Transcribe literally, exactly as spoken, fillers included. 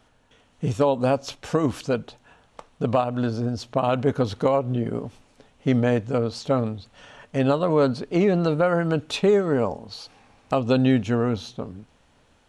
He thought that's proof that the Bible is inspired, because God knew he made those stones. In other words, even the very materials of the New Jerusalem